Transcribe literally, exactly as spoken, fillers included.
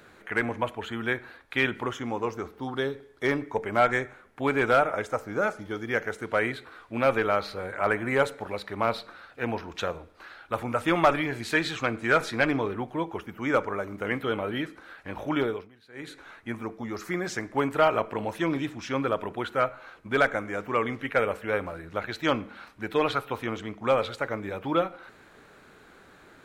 Creemos más posible que el próximo dos de octubre en Copenhague puede dar a esta ciudad y yo diría que a este país una de las eh, alegrías por las que más hemos luchado. La Fundación Madrid dieciséis es una entidad sin ánimo de lucro constituida por el Ayuntamiento de Madrid en julio de dos mil seis y entre cuyos fines se encuentra la promoción y difusión de la propuesta de la candidatura olímpica de la ciudad de Madrid. La gestión de todas las actuaciones vinculadas a esta candidatura